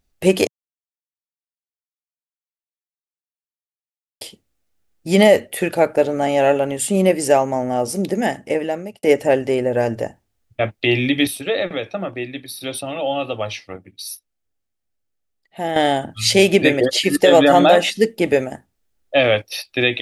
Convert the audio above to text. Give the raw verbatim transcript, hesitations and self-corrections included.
Peki yine Türk haklarından yararlanıyorsun. Yine vize alman lazım, değil mi? Evlenmek de yeterli değil herhalde. Ya belli bir süre evet ama belli bir süre sonra ona da başvurabilirsin. Ha, şey gibi Direkt mi? Çifte evlenir evlenmez vatandaşlık gibi mi? evet direkt